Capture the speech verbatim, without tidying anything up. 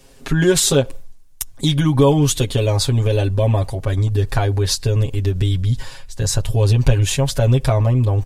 plus euh, Igloo Ghost qui a lancé un nouvel album en compagnie de Kai Weston et de Baby. C'était sa troisième parution cette année quand même, donc